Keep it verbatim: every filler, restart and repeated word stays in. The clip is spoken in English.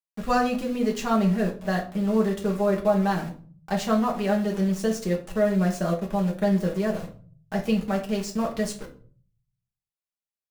But while you give me the charming hope that, in order to avoid one man, I shall not be under the necessity of throwing myself upon the friends of the other, I think my case not desperate.